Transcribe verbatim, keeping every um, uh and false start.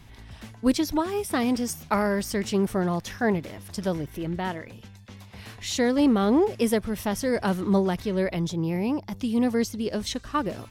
which is why scientists are searching for an alternative to the lithium battery. Shirley Meng is a professor of molecular engineering at the University of Chicago.